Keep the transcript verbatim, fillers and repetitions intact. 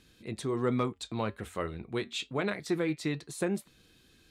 into a remote microphone, which when activated sends